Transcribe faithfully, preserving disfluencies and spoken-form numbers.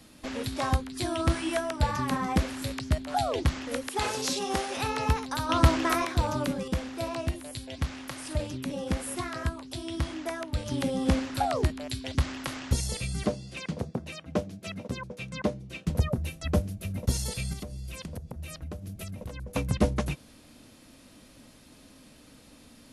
Talk to your eyes, refreshing air on my holy days, sleeping sound in the wind.